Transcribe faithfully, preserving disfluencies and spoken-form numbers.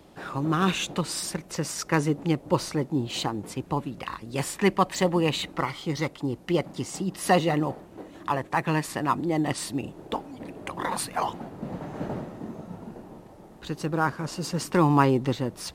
Máš to srdce zkazit mě poslední šanci, povídá. Jestli potřebuješ prachy, řekni pět tisíc, seženu. Ale takhle se na mě nesmí. To mě dorazilo. Přece brácha se sestrou mají držet